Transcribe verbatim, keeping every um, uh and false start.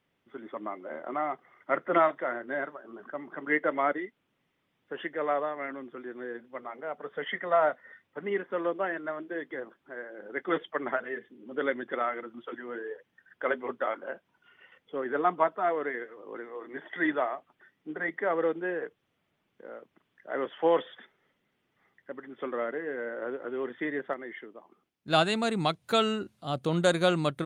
சொல்லி சொன்னாங்க. ஆனா அடுத்த நாள் நேரம் கம்ப்ளீட்டா மாறி சசிகலா தான் வேணும்னு சொல்லி இது பண்ணாங்க. அப்புறம் சசிகலா பன்னீர்செல்வம் தான் என்னை வந்து ரெக்வெஸ்ட் பண்ணாரு முதலமைச்சர் ஆகிறதுன்னு சொல்லி ஒரு கலைப்பு விட்டாங்க. ஸோ இதெல்லாம் பார்த்தா ஒரு ஒரு மிஸ்ட்ரி தான். இன்றைக்கு அவர் வந்து ஐ வாஸ் ஃபோர்ஸ்ட் அப்படின்னு சொல்றாரு. அது அது ஒரு சீரியஸான இஷ்யூ தான். இல்லை, அதே மாதிரி மக்கள், தொண்டர்கள் மற்றும்